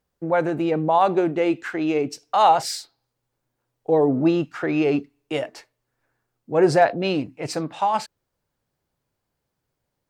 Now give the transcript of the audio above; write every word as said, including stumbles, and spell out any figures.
whether the Imago Dei creates us or we create it. What does that mean? It's impossible.